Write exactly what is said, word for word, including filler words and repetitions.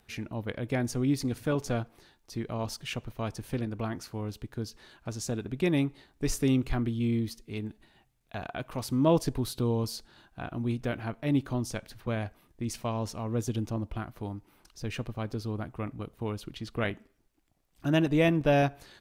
of it. Again, so we're using a filter to ask Shopify to fill in the blanks for us, because as I said at the beginning, this theme can be used in uh, across multiple stores, uh, and we don't have any concept of where these files are resident on the platform. So Shopify does all that grunt work for us, which is great. And then at the end there,